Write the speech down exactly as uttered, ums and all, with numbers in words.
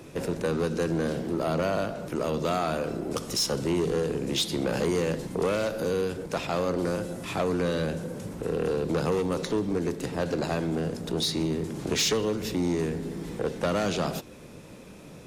تتبادلنا الآراء في الأوضاع الاقتصادية الاجتماعية وتحاورنا حول ما هو مطلوب من الاتحاد العام التونسي للشغل في التراجع